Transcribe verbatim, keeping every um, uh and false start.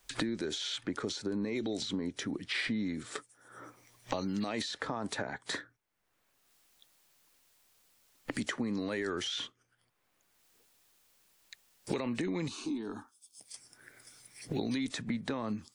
do this because it enables me to achieve a nice contact between layers. What I'm doing here will need to be done